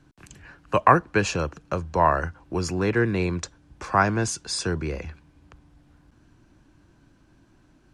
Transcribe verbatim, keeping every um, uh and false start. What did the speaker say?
The Archbishop of Bar was later named Primus Serbiae.